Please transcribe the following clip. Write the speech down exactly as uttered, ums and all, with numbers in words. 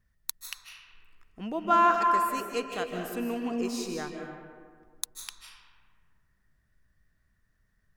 Mbobaa akɛse atwa nsu no ho ahyia.